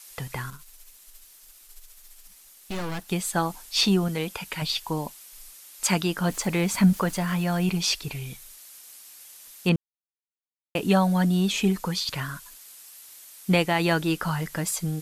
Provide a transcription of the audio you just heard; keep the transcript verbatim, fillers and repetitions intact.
도다. 여호와께서 시온을 택하시고 자기 거처를 삼고자 하여 이르시기를 이는 영원히 쉴 곳이라. 내가 여기 거할 것은